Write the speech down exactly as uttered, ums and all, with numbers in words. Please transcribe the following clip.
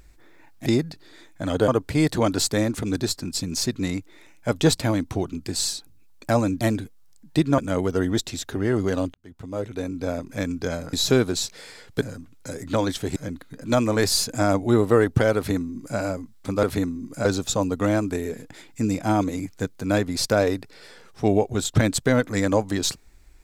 Did, and I don't appear to understand from the distance in Sydney of just how important this Alan and did not know whether he risked his career. He went on to be promoted and um, and uh, his service, but uh, acknowledged for him. And nonetheless, uh, we were very proud of him. Uh, from those of him, Joseph's on the ground there in the army, that the Navy stayed for what was transparently and obviously